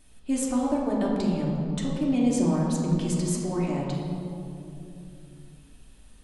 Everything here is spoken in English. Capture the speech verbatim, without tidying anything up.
His father went up to him, took him in his arms, and kissed his forehead.